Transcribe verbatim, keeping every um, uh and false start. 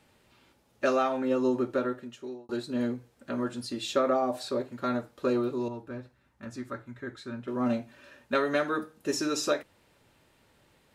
allow me a little bit better control. There's no emergency shut off, so I can kind of play with it a little bit and see if I can coax it into running. Now remember, this is a second